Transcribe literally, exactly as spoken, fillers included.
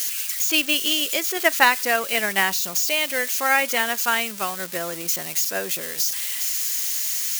C V E is the de facto international standard for identifying vulnerabilities and exposures.